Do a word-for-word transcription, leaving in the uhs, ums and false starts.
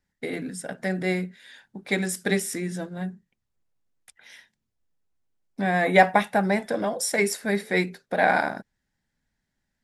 eles, atender o que eles precisam, né? Ah, e apartamento, eu não sei se foi feito para